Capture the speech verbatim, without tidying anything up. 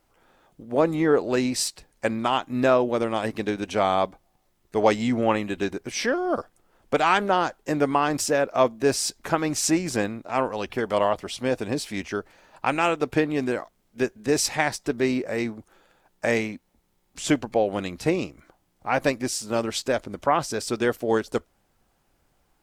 one year at least and not know whether or not he can do the job the way you want him to do it? Sure. But I'm not in the mindset of this coming season. I don't really care about Arthur Smith and his future. I'm not of the opinion that that this has to be a a Super Bowl winning team. I think this is another step in the process, so therefore it's the